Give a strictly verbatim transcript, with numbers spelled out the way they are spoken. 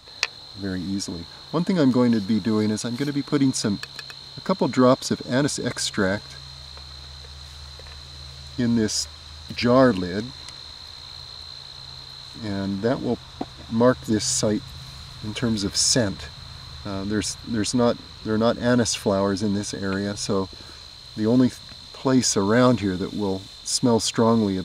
very easily. One thing I'm going to be doing is I'm going to be putting some, a couple drops of anise extract in this jar lid, and that will mark this site in terms of scent. Uh, there's there's not there are not anise flowers in this area, so the only place around here that will smell strongly